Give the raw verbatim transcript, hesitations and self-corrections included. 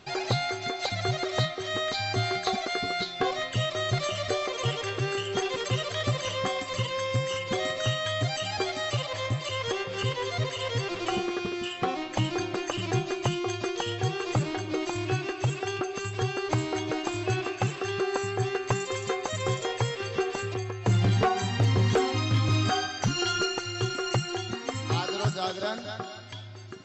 जागरण